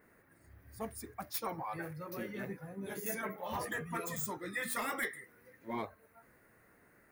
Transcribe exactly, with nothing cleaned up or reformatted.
सबसे अच्छा माल है। ये सिर्फ पच्चीस सौ का, ये शाह देखे, वाह